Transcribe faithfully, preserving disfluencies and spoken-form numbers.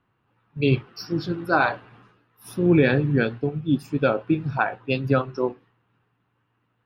闵出生在苏联远东地区的滨海边疆州。